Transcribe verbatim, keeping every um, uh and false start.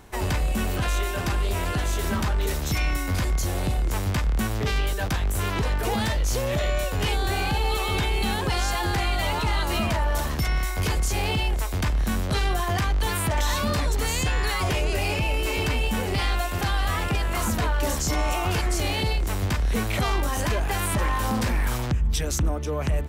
Just nod your head